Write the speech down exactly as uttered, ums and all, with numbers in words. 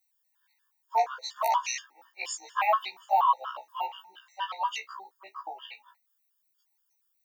Focus Watch is the founding father of modern analogical recording.